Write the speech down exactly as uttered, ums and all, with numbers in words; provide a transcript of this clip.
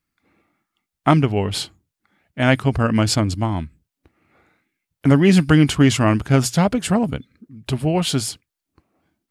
I'm divorced, and I co-parent my son's mom. And the reason I'm bringing Teresa on because the topic's relevant. Divorce is